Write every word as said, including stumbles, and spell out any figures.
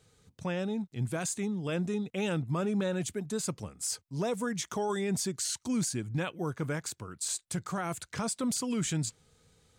planning, investing, lending, and money management disciplines. Leverage Corient's exclusive network of experts to craft custom solutions